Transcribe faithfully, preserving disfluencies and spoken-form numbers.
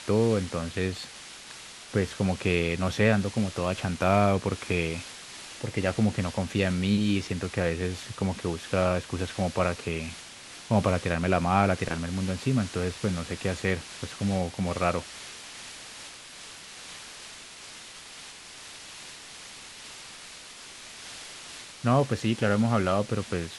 todo, entonces pues como que no sé, ando como todo achantado porque porque ya como que no confía en mí y siento que a veces como que busca excusas como para que como para tirarme la mala, tirarme el mundo encima, entonces pues no sé qué hacer, es como como raro. No, pues sí, claro, hemos hablado, pero pues